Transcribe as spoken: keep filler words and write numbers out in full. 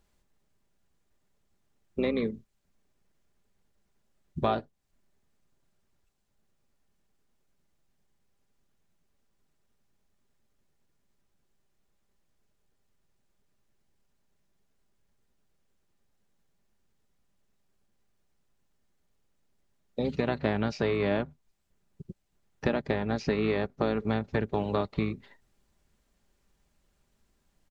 नहीं नहीं, बात। नहीं, तेरा कहना सही है। तेरा कहना सही है, पर मैं फिर कहूंगा कि